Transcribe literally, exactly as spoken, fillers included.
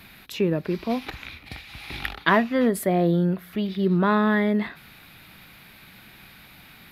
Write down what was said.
to the people. After the saying, free him man,